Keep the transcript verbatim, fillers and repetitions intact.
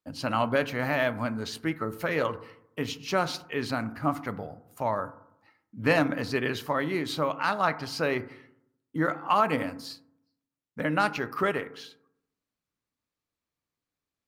And so I'll bet you have, when the speaker failed, it's just as uncomfortable for them as it is for you. So I like to say, your audience, they're not your critics.